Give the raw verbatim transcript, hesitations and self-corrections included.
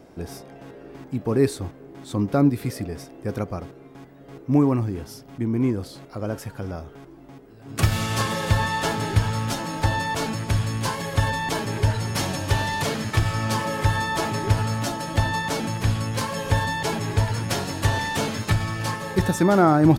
y por eso son tan difíciles de atrapar. Muy buenos días, bienvenidos a Galaxia Escaldada. Esta semana hemos